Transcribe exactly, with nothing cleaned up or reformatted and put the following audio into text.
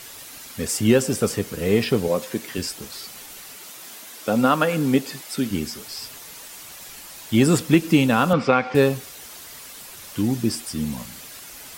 Messias ist das hebräische Wort für Christus. Dann nahm er ihn mit zu Jesus. Jesus blickte ihn an und sagte: Du bist Simon,